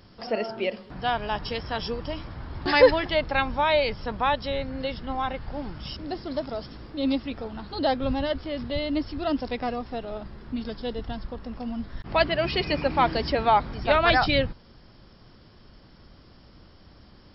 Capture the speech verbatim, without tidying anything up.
Să respir. Dar la ce să ajute? Mai multe tramvaie să bage, deci nu are cum. Destul de prost. Mie mi-e frică una. Nu de aglomerație, de nesiguranță pe care oferă mijloacele de transport în comun. Poate reușește să facă ceva. Eu mai circ.